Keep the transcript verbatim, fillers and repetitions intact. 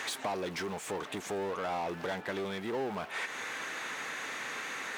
spalla ai Juno quarantaquattro al Brancaleone di Roma.